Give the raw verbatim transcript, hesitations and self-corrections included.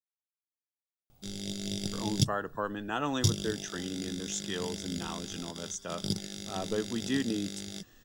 Our own fire department, not only with their training and their skills and knowledge and all that stuff, uh, but we do need